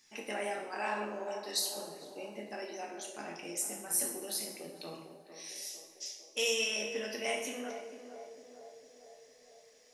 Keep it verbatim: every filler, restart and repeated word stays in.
que te vaya a robar algo, entonces bueno, voy a intentar ayudarlos para que estén más seguros en tu entorno. Eh, pero te voy a decir unos